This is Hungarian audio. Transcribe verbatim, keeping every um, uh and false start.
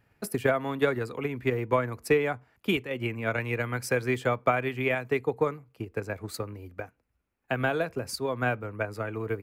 Azt is elmondja, hogy az olimpiai bajnok célja két egyéni aranyérem megszerzése a párizsi játékokon kétezer-huszonnégyben. Emellett lesz szó a Melbourneben zajló rövid